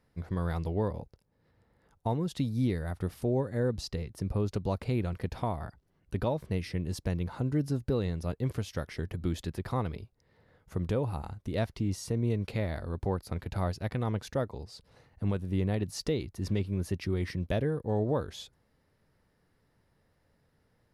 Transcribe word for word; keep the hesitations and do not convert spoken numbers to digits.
from around the world. Almost a year after four Arab states imposed a blockade on Qatar, the Gulf nation is spending hundreds of billions on infrastructure to boost its economy. From Doha, the F T's Simeon Kerr reports on Qatar's economic struggles and whether the United States is making the situation better or worse.